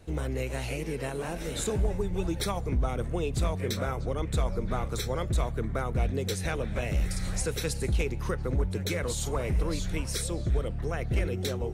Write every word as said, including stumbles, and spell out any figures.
My nigga hate it, I love it. So what we really talking about if we ain't talking about what I'm talking about? Cause what I'm talking about got niggas hella bags. Sophisticated crippin' with the ghetto swag. Three-piece suit with a black and a yellow